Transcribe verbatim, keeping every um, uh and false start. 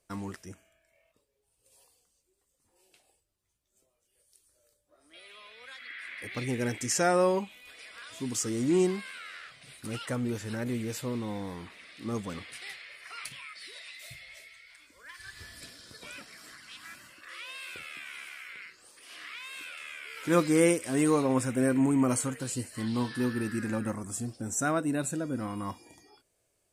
La multi. El parking garantizado. Super Saiyajin. No hay cambio de escenario y eso no, no es bueno. Creo que, amigos, vamos a tener muy mala suerte, así es que no creo que le tire la otra rotación. Pensaba tirársela, pero no.